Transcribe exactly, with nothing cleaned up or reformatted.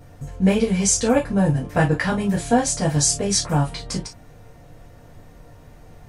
made it a historic moment by becoming the first ever spacecraft to